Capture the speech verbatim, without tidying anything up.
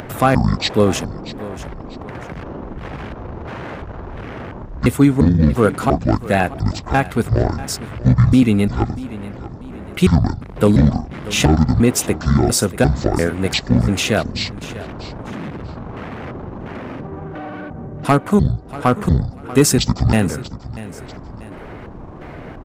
Fire explosion. If we run over a car like that, packed with bombs, beating in, Peter, the leader, shouted amidst the chaos of gunfire and exploding shells. Harpoon, harpoon, this is the commander.